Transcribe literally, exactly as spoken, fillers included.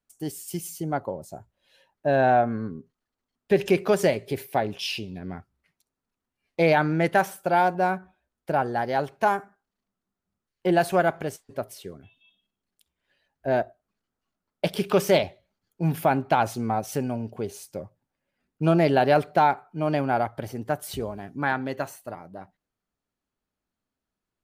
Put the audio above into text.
stessissima cosa. Um, perché cos'è che fa il cinema? È a metà strada tra la realtà e la sua rappresentazione. Uh, e che cos'è un fantasma se non questo? Non è la realtà, non è una rappresentazione, ma è a metà strada.